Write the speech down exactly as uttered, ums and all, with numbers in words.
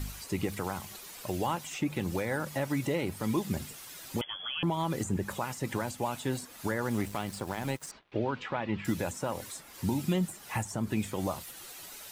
to gift around. A watch she can wear every day from Movement. When her mom is into classic dress watches, rare and refined ceramics, or tried and true bestsellers, Movement has something she'll love.